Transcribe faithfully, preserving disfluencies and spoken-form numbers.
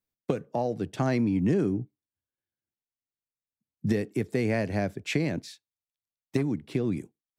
But all the time you knew that if they had half a chance, they would kill you.